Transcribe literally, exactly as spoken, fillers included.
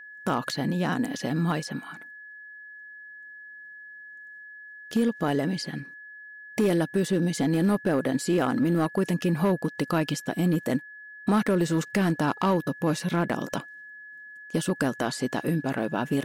taakseen jääneeseen maisemaan. Kilpailemisen, tiellä pysymisen ja nopeuden sijaan minua kuitenkin houkutti kaikista eniten mahdollisuus kääntää auto pois radalta ja sukeltaa sitä ympäröivää virtaa.